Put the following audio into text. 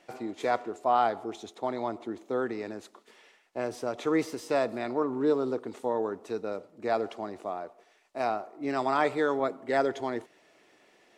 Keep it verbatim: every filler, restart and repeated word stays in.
Matthew chapter five, verses twenty-one through thirty. And as, as uh, Teresa said, man, we're really looking forward to the Gather twenty-five. Uh, you know, when I hear what Gather twenty-five,